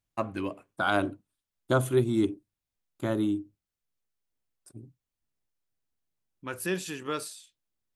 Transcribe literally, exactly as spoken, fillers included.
عبد بقى تعال. كفر هي. كاري. ما تسيرشش بس.